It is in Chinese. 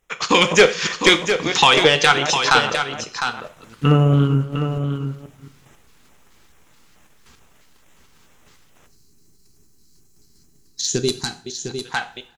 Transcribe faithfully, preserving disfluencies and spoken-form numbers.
我们就就就跑一遍家里跑一遍家里一起看的。嗯嗯。实力派，实力派。